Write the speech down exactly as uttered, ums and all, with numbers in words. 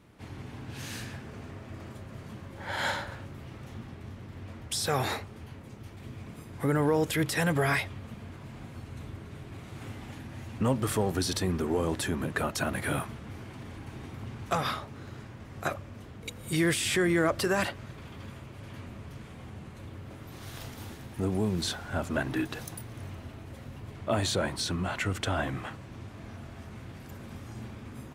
So, we're gonna roll through Tenebrae. Not before visiting the royal tomb at Gartanica. Oh, uh, you're sure you're up to that? The wounds have mended. Eyesight's a matter of time.